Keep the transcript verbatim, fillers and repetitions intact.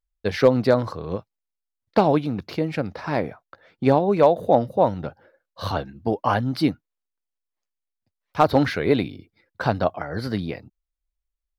的双江河，倒映着天上的太阳，摇摇晃晃的，很不安静。他从水里看到儿子的眼